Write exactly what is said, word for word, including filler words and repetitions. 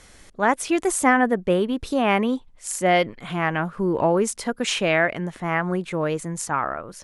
"Let's hear the sound of the baby piano," said Hannah, who always took a share in the family joys and sorrows.